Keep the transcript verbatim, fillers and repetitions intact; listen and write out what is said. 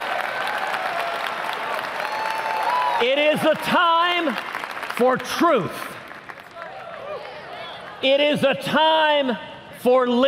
It is a time for truth. It is a time for liberty.